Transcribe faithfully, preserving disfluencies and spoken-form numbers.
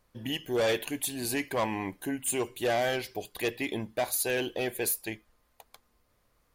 B peut être utilisé comme culture-piège pour traiter une parcelle infestée.